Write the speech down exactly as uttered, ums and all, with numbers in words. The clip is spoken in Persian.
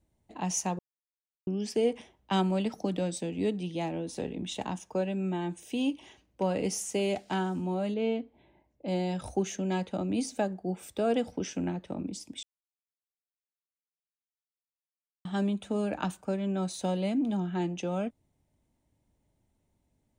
عصبانی روز اعمال خودآزاری و دیگرآزاری میشه. افکار منفی باعث اعمال خشونت‌آمیز و گفتار خشونت‌آمیز میشه. همینطور افکار ناسالم، ناهنجار